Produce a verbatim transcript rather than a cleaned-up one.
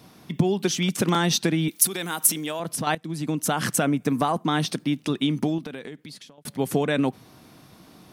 Boulder Schweizer Meisterin. Zudem hat sie im Jahr zweitausendsechzehn mit dem Weltmeistertitel im Bouldern etwas geschafft, wo vorher noch